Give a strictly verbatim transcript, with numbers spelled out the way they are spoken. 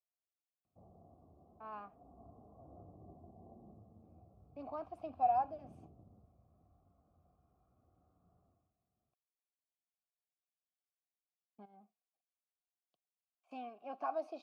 Ah, tem quantas temporadas? Hum. Sim, eu estava assistindo